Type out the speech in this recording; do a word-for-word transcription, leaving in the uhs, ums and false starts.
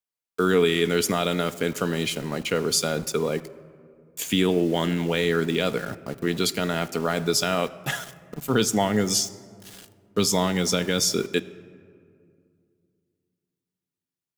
early, and there's not enough information, like Trevor said, to like feel one way or the other. Like we just kind of have to ride this out for as long as, for as long as I guess it, it